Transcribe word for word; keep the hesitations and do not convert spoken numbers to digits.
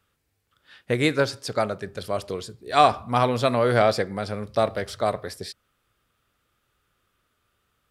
Hei, kiitos, että sä kannatit tässä vastuullisesti. Jaa, mä haluan sanoa yhden asian, kun mä en sanonut tarpeeksi skarpisti.